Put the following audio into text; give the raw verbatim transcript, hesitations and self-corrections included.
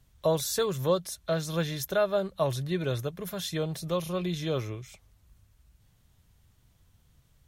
Els seus vots es registraven als llibres de professions dels religiosos.